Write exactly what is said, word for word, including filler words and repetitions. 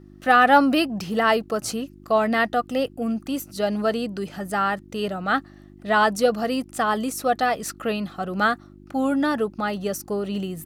प्रारम्भिक ढिलाइपछि, कर्नाटकले उन्तिस जनवरी दुई हजार तेह्रमा राज्यभरि चालिसवटा स्क्रिनहरूमा पूर्ण रूपमा यसको रिलिज